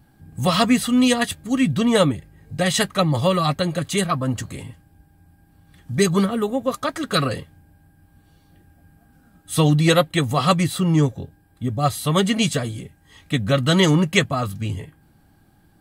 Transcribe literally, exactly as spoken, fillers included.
वहाबी सुन्नी आज पूरी दुनिया में दहशत का माहौल और आतंक का चेहरा बन चुके हैं, बेगुनाह लोगों को कत्ल कर रहे हैं। सऊदी अरब के वहाबी सुन्नियों को यह बात समझनी चाहिए कि गर्दनें उनके पास भी हैं।